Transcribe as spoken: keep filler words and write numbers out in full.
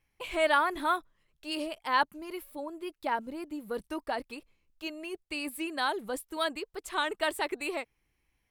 ਹੈਰਾਨ ਹਾਂ ਕੀ ਇਹ ਐਪ ਮੇਰੇ ਫੋਨ ਦੇ ਕੈਮਰੇ ਦੀ ਵਰਤੋਂ ਕਰਕੇ ਕਿੰਨੀ ਤੇਜ਼ੀ ਨਾਲ ਵਸਤੂਆਂ ਦੀ ਪਛਾਣ ਕਰ ਸਕਦੀ ਹੈ।